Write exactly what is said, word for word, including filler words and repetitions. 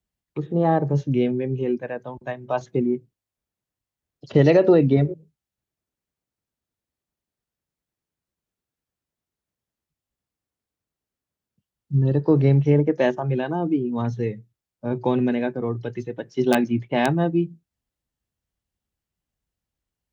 कुछ नहीं यार, बस गेम वेम खेलता रहता हूँ टाइम पास के लिए। खेलेगा तू एक गेम? मेरे को गेम खेल के पैसा मिला ना अभी वहां से। अ, कौन बनेगा करोड़पति से पच्चीस लाख जीत के आया मैं अभी।